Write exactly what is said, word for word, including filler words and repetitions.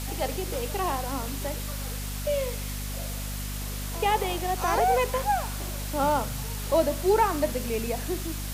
करके देख रहा है आराम से। क्या देख रहा तारक मेहता? हाँ, वो तो पूरा अंदर तक ले लिया।